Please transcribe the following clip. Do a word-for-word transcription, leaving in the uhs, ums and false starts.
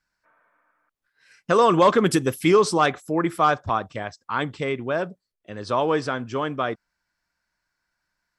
Hello and welcome into the Feels Like forty-five podcast. I'm Cade Webb, and as always, I'm joined by